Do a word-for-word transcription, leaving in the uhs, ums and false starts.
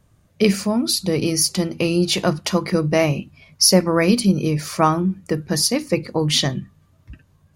It forms the eastern edge of Tokyo Bay, separating it from the Pacific Ocean.